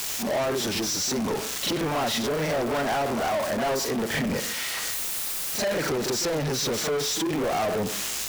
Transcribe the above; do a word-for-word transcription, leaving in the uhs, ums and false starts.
artists or just a single. Keep in mind, she's only had one album out, and that was independent. Technically, if they're saying this is her first studio album,